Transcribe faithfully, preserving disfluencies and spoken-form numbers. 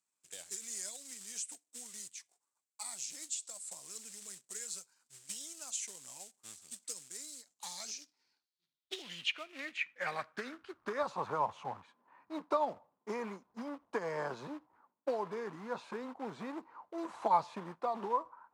Ele é um ministro político. A gente está falando de uma empresa binacional uhum. que também age politicamente. Ela tem que ter essas relações. Então, ele, em tese, poderia ser, inclusive, um facilitador